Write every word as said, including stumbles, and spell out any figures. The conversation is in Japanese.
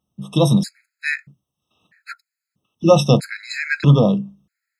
吹き出すんです。吹き出して、それぐらい。